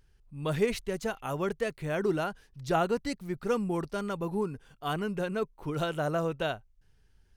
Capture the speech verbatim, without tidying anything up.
महेश त्याच्या आवडत्या खेळाडूला जागतिक विक्रम मोडताना बघून आनंदानं खुळा झाला होता.